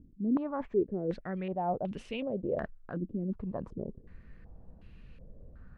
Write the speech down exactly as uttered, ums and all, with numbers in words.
Many of our streetcars are made out of the same idea as a can of condensed milk.